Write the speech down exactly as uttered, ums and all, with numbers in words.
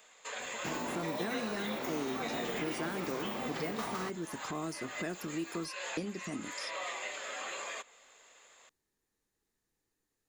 From a very young age, Elizondo identified with the cause of Puerto Rico's independence.